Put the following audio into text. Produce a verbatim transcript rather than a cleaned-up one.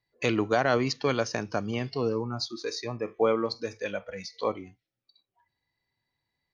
El lugar ha visto el asentamiento de una sucesión de pueblos desde la prehistoria.